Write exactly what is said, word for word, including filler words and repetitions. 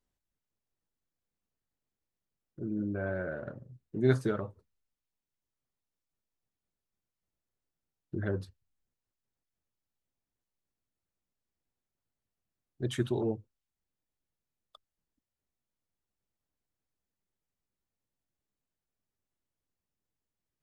ال- دي الاختيارات. الهادي. اتش اتنين او.